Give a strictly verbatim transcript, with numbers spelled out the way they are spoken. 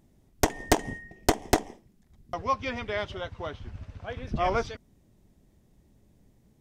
We'll get him to answer that question. Uh, let's